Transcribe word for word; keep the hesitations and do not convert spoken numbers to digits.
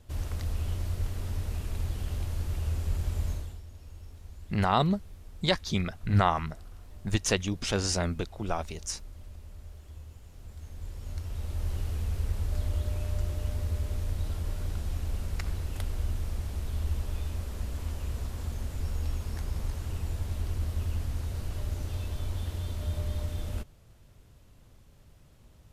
Nam? Jakim nam? Wycedził przez zęby kulawiec.